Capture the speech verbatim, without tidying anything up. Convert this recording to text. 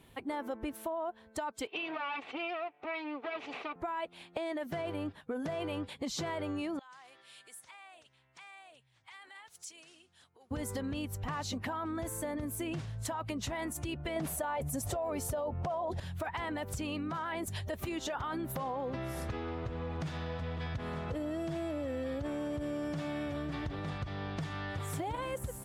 like never before. Doctor Eli's here, bringing roses so bright, innovating, relating, and shedding you light. It's A A M F T, where wisdom meets passion. Come listen and see, talking trends, deep insights, and stories so bold. For M F T minds, the future unfolds.